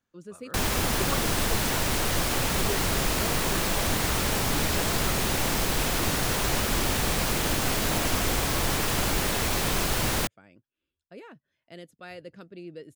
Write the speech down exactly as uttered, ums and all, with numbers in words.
It was a safe. Terrifying. Oh yeah, and it's by the company that is